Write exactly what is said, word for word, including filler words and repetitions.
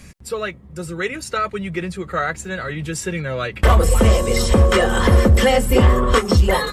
So like, does the radio stop when you get into a car accident? Or are you just sitting there like, I'm a savage, yeah, classy, bougie.